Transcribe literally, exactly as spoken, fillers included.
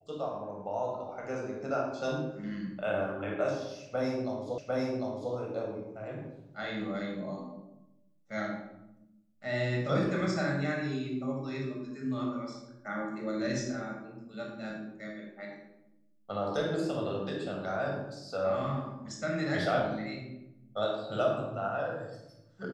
قطع مربعات أو حاجة زي كده عشان امم آآ ما يبقاش باين أو ظا مش باين أو ظاهر أوي، فاهم؟ ايوه ايوه اه فعلا. آه طب انت مثلا يعني النهارده ايه اتغديت إيه النهارده مثلا؟ انت عملت ايه ولا لسه هتقوم تتغدى هتقوم تعمل حاجه؟ ما أنا قُلت لك لسه ما اتغديتش، أنا جعان بس. اه مستني مش الاكل عارف. ولا ايه؟ لأ، ما أنت عارف.